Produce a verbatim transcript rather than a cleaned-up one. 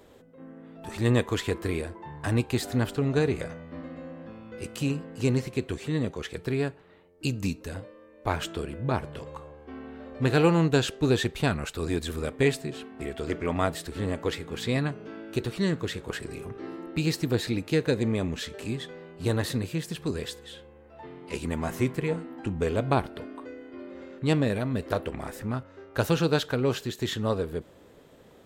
Το χίλια εννιακόσια τρία ανήκε στην Αυστρο-Ουγγαρία. Εκεί γεννήθηκε το χίλια εννιακόσια τρία η Ντίτα Πάστορη Μπάρτοκ. Μεγαλώνοντας σπούδασε πιάνο στο Οδείο της Βουδαπέστης, πήρε το δίπλωμά της το χίλια εννιακόσια είκοσι ένα και το χίλια εννιακόσια είκοσι δύο πήγε στη Βασιλική Ακαδημία Μουσικής για να συνεχίσει τις σπουδές της. Έγινε μαθήτρια του Μπέλα Μπάρτοκ. Μια μέρα μετά το μάθημα, καθώς ο δάσκαλός της τη συνόδευε